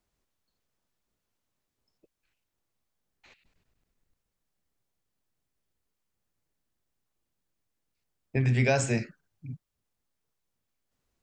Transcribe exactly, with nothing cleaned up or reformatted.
Identificaste.